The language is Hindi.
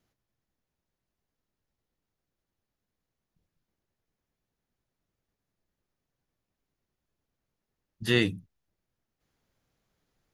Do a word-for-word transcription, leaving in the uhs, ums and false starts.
जी।